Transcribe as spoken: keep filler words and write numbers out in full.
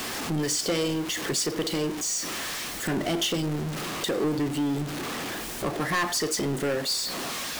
on the stage precipitates from etching to eau de vie, or perhaps it's in verse.